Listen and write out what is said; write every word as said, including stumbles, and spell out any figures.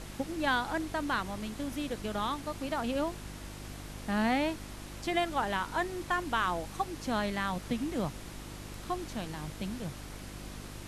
Cũng nhờ ân tam bảo mà mình tư duy được điều đó các quý đạo hữu. Đấy, cho nên gọi là ân tam bảo không trời nào tính được. Không trời nào tính được.